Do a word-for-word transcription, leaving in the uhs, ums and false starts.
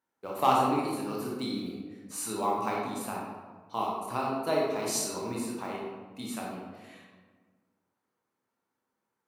有发生率一直都是第一名，死亡排第三。好，它在排死亡率是排第三名。